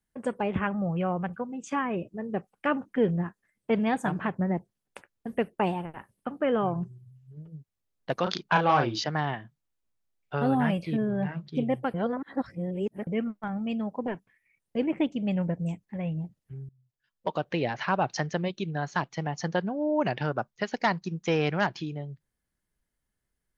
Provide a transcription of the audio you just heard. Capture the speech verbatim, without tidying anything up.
มันจะไปทางหมูยอมันก็ไม่ใช่มันแบบก้ำกึ่งอ่ะเป็นเนื้อสัมผัสมันแบบมันแปลกๆอ่ะต้องไปลออืงมแต่ก็กินอร่อยใช่ไหมเอออร่อน่ากินยเธอน่ากินกินได้ปกติแล้วอร่อยเลยแต่ด้วยมั้งเมนูก็แบบเฮ้ยไม่เคยกินเมนูแบบเนี้ยอะไรอย่างเงี้ยอืมปกติอะถ้าแบบฉันจะไม่กินเนื้อสัตว์ใช่ไหมฉันจะนู่นอะเธอแบบเทศกาลกินเจนู่นอะทีนึง